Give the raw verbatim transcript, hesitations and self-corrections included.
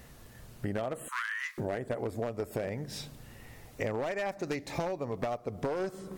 Be not afraid, right? That was one of the things. And right after they told them about the birth